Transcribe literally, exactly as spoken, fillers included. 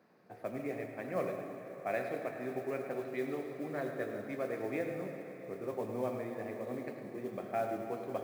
las familias españolas. Para eso el Partido Popular está construyendo una alternativa de gobierno, sobre todo con nuevas medidas económicas que incluyen bajar de impuestos,